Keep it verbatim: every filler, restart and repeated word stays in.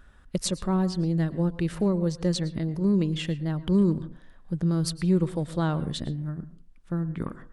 It surprised me that what before was desert and gloomy should now bloom with the most beautiful flowers and verdure.